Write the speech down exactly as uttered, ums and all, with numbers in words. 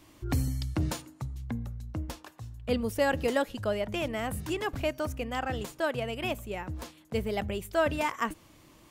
El Museo Arqueológico de Atenas tiene objetos que narran la historia de Grecia, desde la prehistoria hasta